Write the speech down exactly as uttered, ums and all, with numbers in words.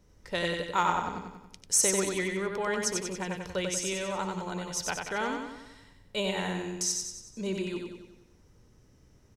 could um, say what year you were born so we can kind of place you on the millennial spectrum, and maybe